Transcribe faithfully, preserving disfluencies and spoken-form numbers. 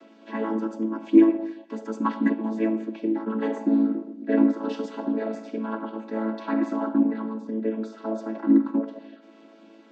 Teil Ansatz Nummer vier, dass das Machtnet-Museum für Kinder im letzten Bildungsausschuss hatten wir das Thema noch auf der Tagesordnung. Wir haben uns den Bildungshaushalt angeguckt.